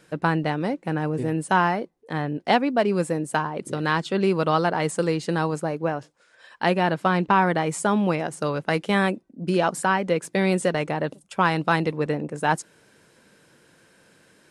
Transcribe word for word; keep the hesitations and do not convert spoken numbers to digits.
the pandemic, and I was yeah. inside, and everybody was inside. So yeah. naturally, with all that isolation, I was like, well, I got to find paradise somewhere. So if I can't be outside to experience it, I got to try and find it within, because that's